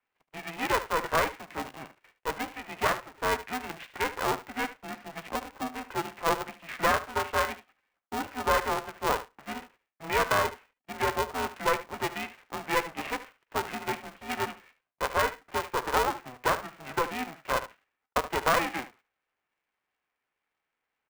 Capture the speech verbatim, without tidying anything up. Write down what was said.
Diese jederzeit reißen könnten, damit sie die ganze Zeit gegen den Stress ausgesetzt müssen, sich umgucken können, kaum richtig schlafen wahrscheinlich und so weiter und so fort. Sind mehrmals in der Woche vielleicht unterwegs und werden geschützt von irgendwelchen Tieren. Das heißt, das da draußen, das ist ein Überlebenskampf. Auf der Weide